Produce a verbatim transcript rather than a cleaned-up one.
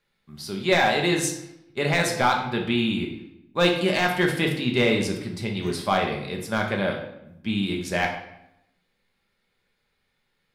So yeah, it is. It has gotten to be like yeah, after fifty days of continuous fighting, it's not gonna be exact.